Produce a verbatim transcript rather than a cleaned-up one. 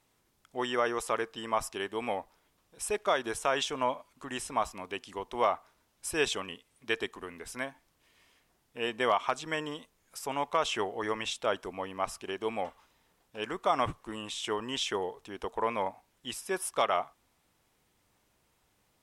お祝いをされていますけれども、世界で最初のクリスマスの出来事は聖書に出てくるんですね。えー、では初めにその箇所をお読みしたいと思いますけれども、ルカの福音書に章というところのいっ節から